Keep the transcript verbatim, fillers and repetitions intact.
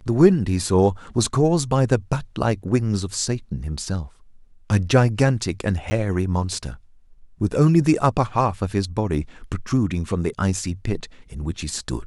The wind, he saw, was caused by the bat-like wings of Satan himself, a gigantic and hairy monster, with only the upper half of his body protruding from the icy pit in which he stood.